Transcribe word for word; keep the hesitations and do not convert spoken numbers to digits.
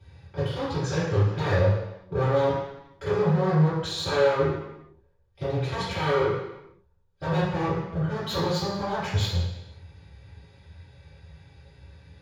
I can't exactly tell. Well, Gyllenhaal looked so, and he kissed her, and I thought perhaps it was something interesting.